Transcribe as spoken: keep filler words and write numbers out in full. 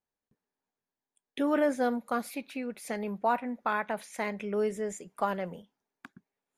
Tourism constitutes an important part of Saint Louis's economy.